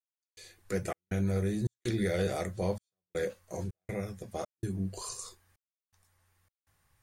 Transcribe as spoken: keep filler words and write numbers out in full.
Pedalen yr un sgiliau ar bob safle ond ar raddfa uwch.